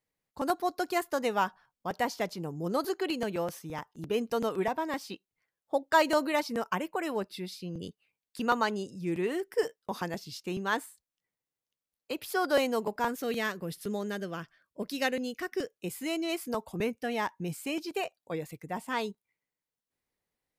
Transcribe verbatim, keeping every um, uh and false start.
このポッドキャストでは私たちのものづくりの様子やイベントの裏話、北海道暮らしのあれこれを中心に気ままにゆるーくお話ししています。エピソードへのご感想やご質問などはお気軽に各 エスエヌエス のコメントやメッセージでお寄せください。